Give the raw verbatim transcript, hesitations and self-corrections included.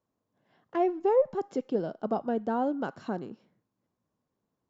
I am very particular about my Dal Makhani